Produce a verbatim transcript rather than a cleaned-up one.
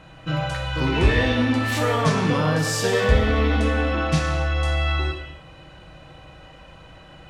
The wind from my sail